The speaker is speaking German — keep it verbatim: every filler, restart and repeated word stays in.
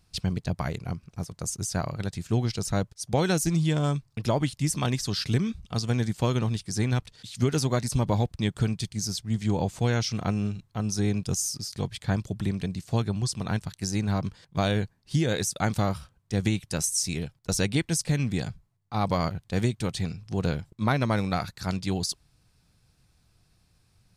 nicht mehr mit dabei. Ne? Also das ist ja relativ logisch, deshalb Spoiler sind hier, glaube ich, diesmal nicht so schlimm. Also wenn ihr die Folge noch nicht gesehen habt, ich würde sogar diesmal behaupten, ihr könnt dieses Review auch vorher schon an, ansehen. Das ist, glaube ich, kein Problem, denn die Folge muss man einfach gesehen haben, weil hier ist einfach der Weg das Ziel. Das Ergebnis kennen wir, aber der Weg dorthin wurde meiner Meinung nach grandios